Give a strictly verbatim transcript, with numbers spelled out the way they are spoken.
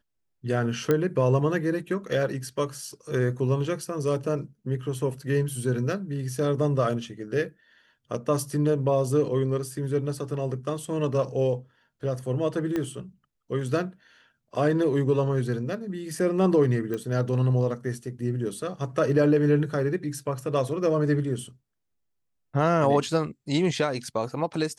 Yani şöyle bağlamana gerek yok. Eğer Xbox e, kullanacaksan zaten Microsoft Games üzerinden bilgisayardan da aynı şekilde. Hatta Steam'den bazı oyunları Steam üzerinden satın aldıktan sonra da o platforma atabiliyorsun. O yüzden aynı uygulama üzerinden bilgisayarından da oynayabiliyorsun. Eğer donanım olarak destekleyebiliyorsa. Hatta ilerlemelerini kaydedip Xbox'ta daha sonra devam edebiliyorsun. Ha, o Hani açıdan iyiymiş ya Xbox, ama PlayStation